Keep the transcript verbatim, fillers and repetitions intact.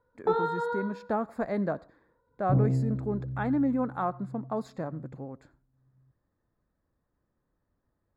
Die Ökosysteme stark verändert. Dadurch sind rund eine Million Arten vom Aussterben bedroht.